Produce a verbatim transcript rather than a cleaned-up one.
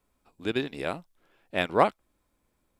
Livonia, and Rock